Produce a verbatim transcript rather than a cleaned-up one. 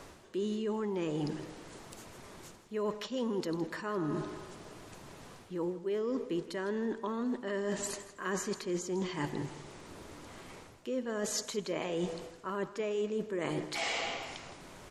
be your name. Your kingdom come. Your will be done on earth as it is in heaven. Give us today our daily bread.